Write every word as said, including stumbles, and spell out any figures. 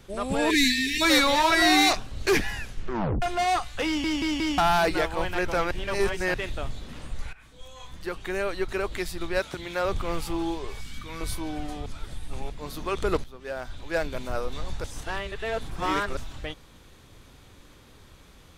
Uy, uy, uy. Ah, ya completamente. Yo creo, yo creo que si lo hubiera terminado con su, con su, con su golpe, lo pues, hubiera, hubieran ganado, ¿no? Pero,